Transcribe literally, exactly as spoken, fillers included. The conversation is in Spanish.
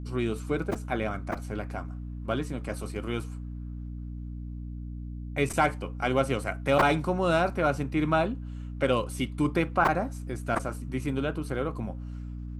ruidos fuertes a levantarse de la cama, ¿vale? Sino que asocie ruidos... Exacto, algo así, o sea, te va a incomodar, te va a sentir mal, pero si tú te paras, estás así, diciéndole a tu cerebro como,